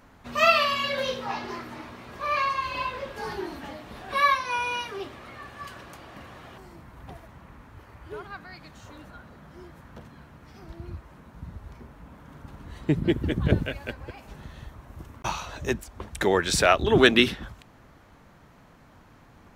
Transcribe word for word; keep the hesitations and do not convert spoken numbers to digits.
It's gorgeous out, a little windy.